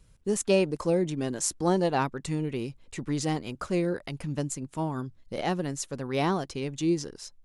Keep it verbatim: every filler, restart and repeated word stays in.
This gave the clergyman a splendid opportunity to present in clear and convincing form the evidence for the reality of Jesus.